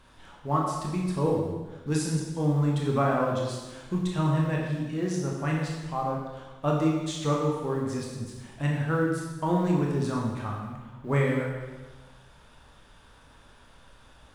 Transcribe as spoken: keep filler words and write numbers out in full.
wants to be told, listens only to the biologists who tell him that he is the finest product of the struggle for existence, and herds only with his own kind, where